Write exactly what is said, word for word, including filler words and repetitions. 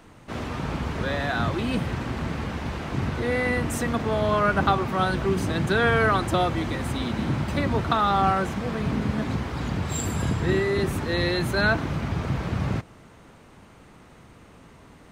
Where are we? In Singapore at the Harbourfront Cruise Center. On top you can see the cable cars moving. This is a